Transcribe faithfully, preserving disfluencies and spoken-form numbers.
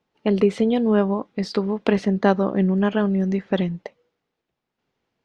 El diseño nuevo estuvo presentado en una reunión diferente.